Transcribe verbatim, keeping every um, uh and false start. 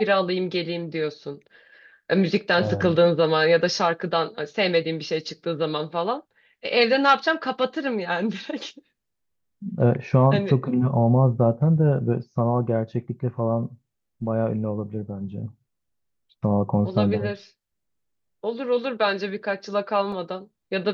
bir alayım geleyim diyorsun. E, müzikten Ha. sıkıldığın zaman ya da şarkıdan e, sevmediğin bir şey çıktığı zaman falan. E, evde ne yapacağım? Kapatırım yani direkt. E, şu an Hani çok ünlü olmaz zaten de böyle sanal gerçeklikle falan bayağı ünlü olabilir bence. Sanal konserler. olabilir. Olur olur bence birkaç yıla kalmadan. Ya da